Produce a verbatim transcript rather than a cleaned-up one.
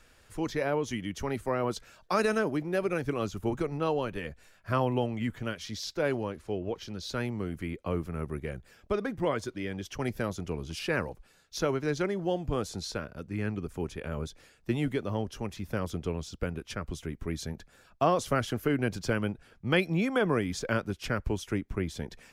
forty-eight hours or you do twenty-four hours. I don't know. We've never done anything like this before. We've got no idea how long you can actually stay awake for watching the same movie over and over again. But the big prize at the end is twenty thousand dollars, a share of. So if there's only one person sat at the end of the forty-eight hours, then you get the whole twenty thousand dollars to spend at Chapel Street Precinct. Arts, fashion, food and entertainment. Make new memories at the Chapel Street Precinct.